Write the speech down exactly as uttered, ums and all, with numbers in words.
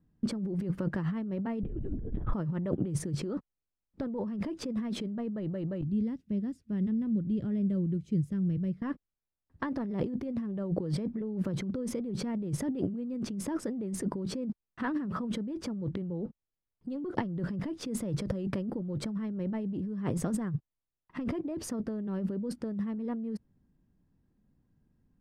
trong vụ việc và cả hai máy bay đều được đưa ra khỏi hoạt động để sửa chữa. Toàn bộ hành khách trên hai chuyến bay bảy bảy bảy đi Las Vegas và năm năm một đi Orlando được chuyển sang máy bay khác. An toàn là ưu tiên hàng đầu của JetBlue và chúng tôi sẽ điều tra để xác định nguyên nhân chính xác dẫn đến sự cố trên, hãng hàng không cho biết trong một tuyên bố. Những bức ảnh được hành khách chia sẻ cho thấy cánh của một trong hai máy bay bị hư hại rõ ràng. Hành khách Dave Sauter nói với Boston hai mươi lăm News.